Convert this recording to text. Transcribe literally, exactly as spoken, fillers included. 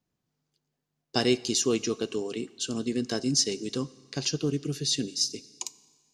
Parecchi suoi giocatori sono diventati in seguito calciatori professionisti.